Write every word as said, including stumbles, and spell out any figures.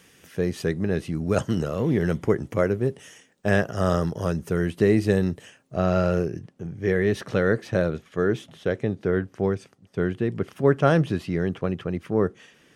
Faith segment, as you well know. You're an important part of it uh, um, on Thursdays. And uh, various clerics have first, second, third, fourth Thursday, but four times this year in twenty twenty-four.